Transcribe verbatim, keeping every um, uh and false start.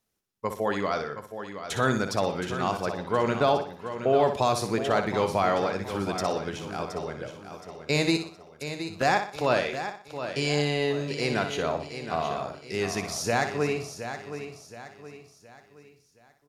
before you either before you either turn the television turn off the like television a grown adult, like a grown or adult, possibly or tried to go viral and threw the television out the window. Andy, Andy, that play, that play in a nutshell, uh, is exactly, exactly, exactly, exactly.